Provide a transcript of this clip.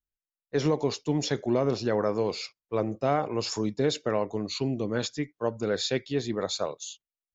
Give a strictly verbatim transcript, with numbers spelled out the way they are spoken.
És el costum secular dels llauradors plantar els fruiters per al consum domèstic prop de les séquies i braçals.